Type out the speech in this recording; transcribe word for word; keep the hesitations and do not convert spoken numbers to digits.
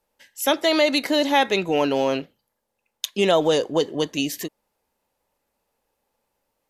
something maybe could have been going on, you know, with, with, with these two.